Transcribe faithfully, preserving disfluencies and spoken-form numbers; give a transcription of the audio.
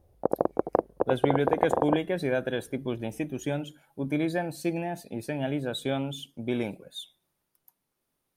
Les biblioteques públiques i d'altres tipus d'institucions utilitzen signes i senyalitzacions bilingües.